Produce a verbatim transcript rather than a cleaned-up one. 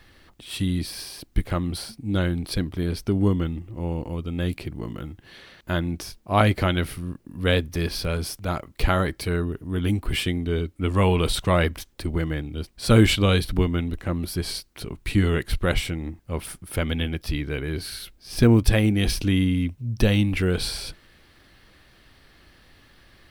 She becomes known simply as the woman or, or the naked woman. And I kind of read this as that character relinquishing the, the role ascribed to women. The socialized woman becomes this sort of pure expression of femininity that is simultaneously dangerous.